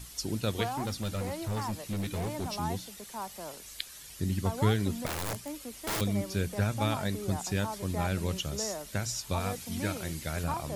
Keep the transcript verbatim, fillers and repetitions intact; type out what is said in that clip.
zur Unterbrechung, dass man da nicht tausend Kilometer hochrutschen muss, bin ich über Köln gefahren und äh, da war ein Konzert von Nile Rodgers. Das war wieder ein geiler Abend.